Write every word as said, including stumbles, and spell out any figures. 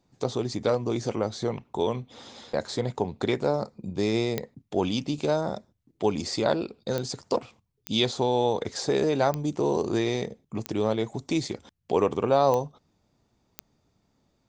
está solicitando dice relación con acciones concretas de política policial en el sector. Y eso excede el ámbito de los tribunales de justicia. Por otro lado,